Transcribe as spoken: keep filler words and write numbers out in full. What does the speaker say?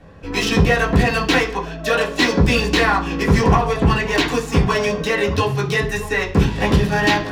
You should get a pen and paper, jot a few things down. If you always wanna get pussy, when you get it, don't forget to say thank you for that.